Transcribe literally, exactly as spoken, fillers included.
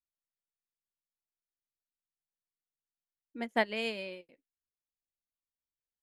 Me sale